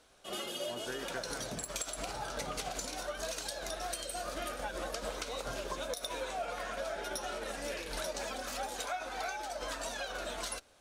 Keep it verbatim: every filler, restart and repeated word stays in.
زي كده